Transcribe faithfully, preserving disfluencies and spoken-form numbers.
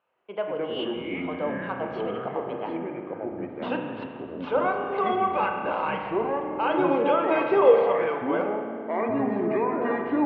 이다 보니 더더욱 화가 치밀까 봅니다. 저런 놈을 봤나? 아니 운전을 대체 어디서 배운 거야? 아니 운전을 대체